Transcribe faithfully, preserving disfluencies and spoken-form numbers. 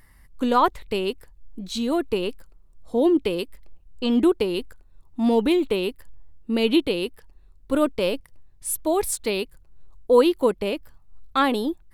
clothtech, geotech, hometech, इंडुटेक, mobiltech, meditech, protic, sportstech, oekotech आणि